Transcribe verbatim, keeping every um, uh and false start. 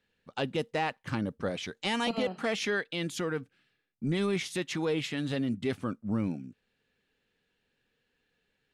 I get that kind of pressure. And I uh. get pressure in sort of newish situations and in different rooms.